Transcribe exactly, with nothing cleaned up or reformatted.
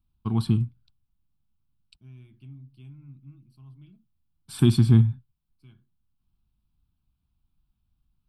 algo así. Eh, ¿quién, quién? Mm, ¿Son los mil? Sí, sí, sí. Sí.